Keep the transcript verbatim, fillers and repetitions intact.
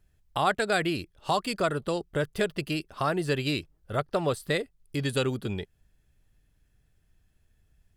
ఆటగాడి hockey కర్రతో ప్రత్యర్థికి హాని జరిగి రక్తం వస్తే ఇది జరుగుతుంది.